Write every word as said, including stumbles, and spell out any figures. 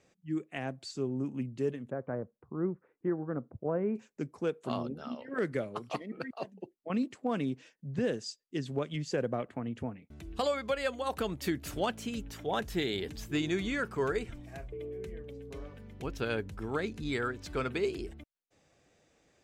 You absolutely did. In fact, I have proof here. We're going to play the clip from oh, no. a year ago, oh, January no. twenty twenty. This is what you said about twenty twenty. Hello, everybody, and welcome to twenty twenty. It's the new year, Corey. Happy New Year, Mister Burrow. What a great year it's going to be.